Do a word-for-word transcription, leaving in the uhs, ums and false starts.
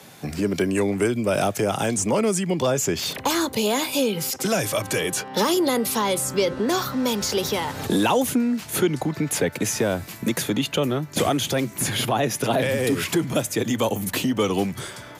Hier mit den jungen Wilden bei R P R eins, neun Uhr siebenunddreißig. R P R hilft. Live-Update. Rheinland-Pfalz wird noch menschlicher. Laufen für einen guten Zweck ist ja nichts für dich, John, ne? Zu anstrengend, zu schweißtreibend. Hey. Du stümperst ja lieber auf dem Keyboard rum.